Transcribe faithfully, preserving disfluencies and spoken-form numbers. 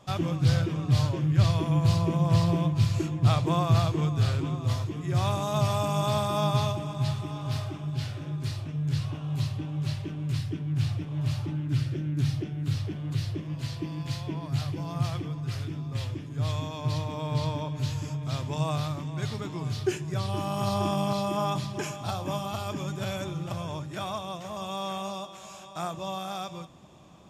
عبدالله یا ابا عبدالله یا بگو بگو یا ابا عبدالله یا ابا عبد